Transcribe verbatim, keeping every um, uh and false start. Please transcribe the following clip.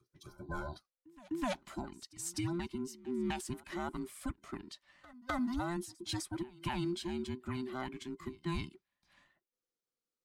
of the world. That point is steelmaking's massive carbon footprint underlines just what a game-changer green hydrogen could be.